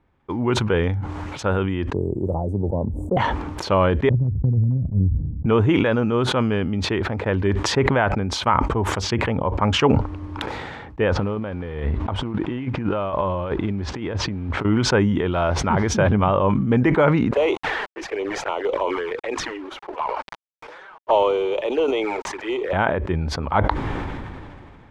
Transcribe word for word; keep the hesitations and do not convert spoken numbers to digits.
uger tilbage, så havde vi et, et rejseprogram. Ja. Så det er noget helt andet, noget som min chef han kaldte tech-verdenens svar på forsikring og pension. Det er altså noget, man øh, absolut ikke gider at investere sine følelser i eller snakke særlig meget om. Men det gør vi i dag. Vi skal nemlig snakke om øh, antivirusprogrammer. Og øh, anledningen til det er, at den sådan ret